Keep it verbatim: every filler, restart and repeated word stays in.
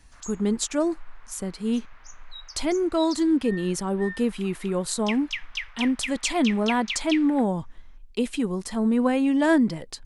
"Good minstrel," said he, "ten golden guineas I will give you for your song, and to the ten will add ten more, if you will tell me where you learned it."